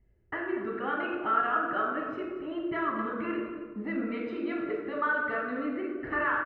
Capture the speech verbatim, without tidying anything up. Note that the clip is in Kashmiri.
امہ دکانٕکۍ آرام کمرٕ چھ تیٖتیٛاہ مٔکٕرۍ ز مےٚ چھ یم استعمال کرنہٕ وز کھران۔